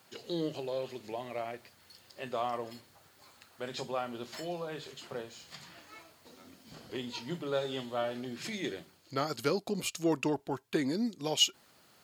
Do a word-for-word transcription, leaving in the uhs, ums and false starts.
is ongelooflijk belangrijk. En daarom ben ik zo blij met de Voorlees-Express. Wiens jubileum wij nu vieren. Na het welkomstwoord door Portingen las